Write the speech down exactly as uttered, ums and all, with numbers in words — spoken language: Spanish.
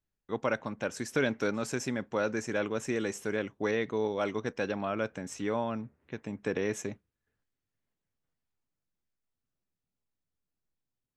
juego para contar su historia. Entonces no sé si me puedas decir algo así de la historia del juego, o algo que te ha llamado la atención, que te interese.